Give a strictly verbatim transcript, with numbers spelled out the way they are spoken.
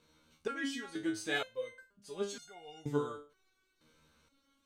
The Issue is a good stat book, so let's just go over